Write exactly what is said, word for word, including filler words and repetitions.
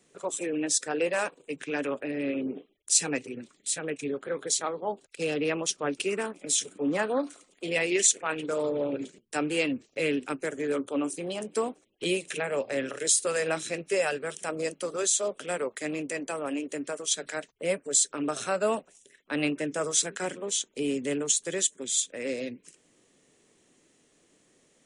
Ha cogido una escalera y claro, eh, se ha metido, se ha metido. Creo que es algo que haríamos cualquiera en su cuñado y ahí es cuando también él ha perdido el conocimiento y claro, el resto de la gente al ver también todo eso, claro, que han intentado, han intentado sacar, eh, pues han bajado, han intentado sacarlos y de los tres, pues... Eh,